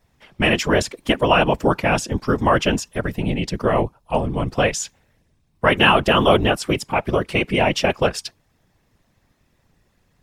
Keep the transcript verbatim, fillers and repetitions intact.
Manage risk, get reliable forecasts, improve margins, everything you need to grow, all in one place. Right now, download NetSuite's popular K P I checklist.